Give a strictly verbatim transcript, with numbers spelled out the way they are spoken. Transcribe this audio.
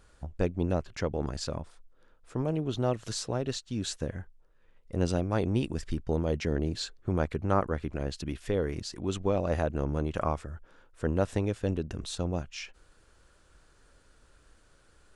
begged me not to trouble myself, for money was not of the slightest use there, and as I might meet with people in my journeys whom I could not recognize to be fairies, it was well I had no money to offer, for nothing offended them so much.